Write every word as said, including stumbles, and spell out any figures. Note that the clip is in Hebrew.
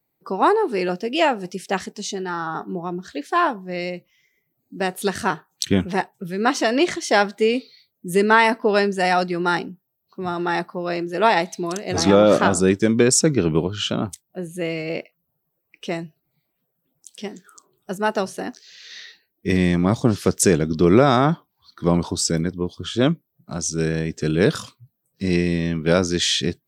קורונה והיא לא תגיע ותפתח את השנה מורה מחליפה ובהצלחה. כן. ו- ומה שאני חשבתי זה מה היה קורה אם זה היה עוד יומיים. כלומר מה היה קורה אם זה לא היה אתמול אלא היה לא, מחר. אז הייתם בסגר בראש השנה. אז כן. כן. אז מה אתה עושה? מה אנחנו נפצל? הגדולה כבר מחוסנת ברוך השם, אז היא תלך, ואז יש את